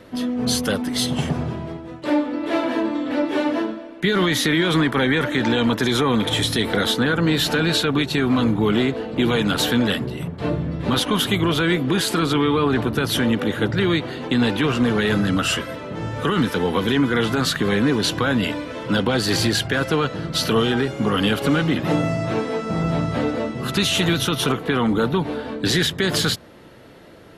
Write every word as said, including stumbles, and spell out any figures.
ста тысяч. Первой серьезной проверкой для моторизованных частей Красной Армии стали события в Монголии и война с Финляндией. Московский грузовик быстро завоевал репутацию неприхотливой и надежной военной машины. Кроме того, во время гражданской войны в Испании на базе ЗИС пять строили бронеавтомобили. В тысяча девятьсот сорок первом году ЗИС пять состоял